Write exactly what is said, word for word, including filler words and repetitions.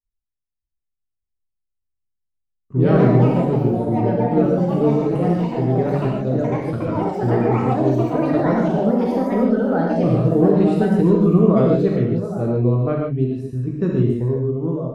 Yani nasıl söylüyorsun? Ya biraz problematiz gibi gerçekten çok sakat. Yani bir şey olursa Onun dışında senin durumun ayrıca belirsiz. Onun dışında senin durumun ayrıca belirsiz. Hani normal bir belirsizlik de değil. Senin durumun